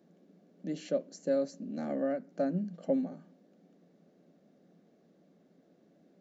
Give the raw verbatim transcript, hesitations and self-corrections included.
This shop sells Navratan Korma.